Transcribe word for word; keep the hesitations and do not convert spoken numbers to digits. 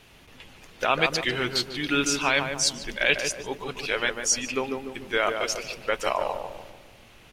Damit gehört Düdelsheim zu den ältesten urkundlich erwähnten Siedlungen in der östlichen Wetterau.